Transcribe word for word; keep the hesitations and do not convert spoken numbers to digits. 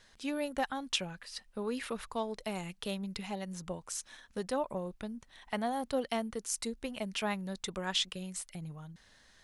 During the entr'acte, a whiff of cold air came into Helen's box, the door opened, and Anatole entered stooping and trying not to brush against anyone.